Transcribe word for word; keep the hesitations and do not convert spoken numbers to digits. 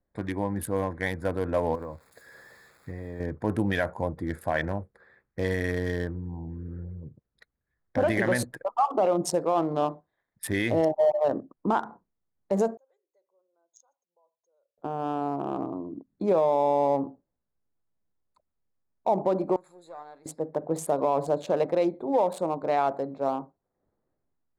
di come mi sono organizzato il lavoro. E poi tu mi racconti che fai, no? E, mm, Però ti posso praticamente interrompere un secondo. sì, Eh, ma esattamente con chatbot, eh, io ho un po' di confusione rispetto a questa cosa, cioè le crei tu o sono create già?